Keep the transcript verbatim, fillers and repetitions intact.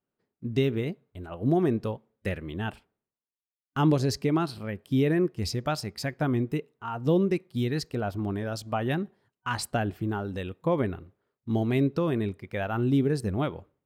debe, en algún momento, terminar. Ambos esquemas requieren que sepas exactamente a dónde quieres que las monedas vayan hasta el final del Covenant, momento en el que quedarán libres de nuevo.